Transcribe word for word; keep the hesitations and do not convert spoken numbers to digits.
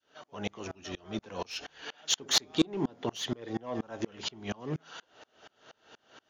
ο Νίκος Βουτζιομήτρος, στο ξεκίνημα των σημερινών ραδιοαλχημιών